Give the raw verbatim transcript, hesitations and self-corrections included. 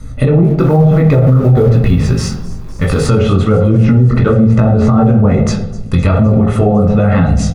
In a week the Bolshevik government will go to pieces. If the socialist revolutionaries could only stand aside and wait, the government would fall into their hands.